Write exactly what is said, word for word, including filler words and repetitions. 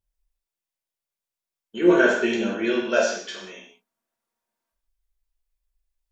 You have been a real blessing to me.